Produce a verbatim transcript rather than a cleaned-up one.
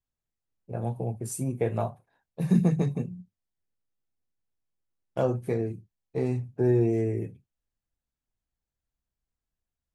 Digamos como que sí, que no. Ok. Este,